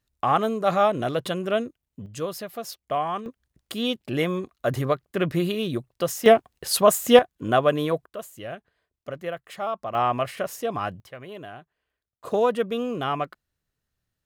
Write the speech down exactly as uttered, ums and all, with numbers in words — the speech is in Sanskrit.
आनन्दः नलचन्द्रन् जोसेफस् टान् कीत् लिम् अधिवक्तृभिः युक्तस्य स्वस्य नवनियुक्तस्य प्रतिरक्षापरामर्शस्य माध्यमेन खोजबिङ्ग् नामक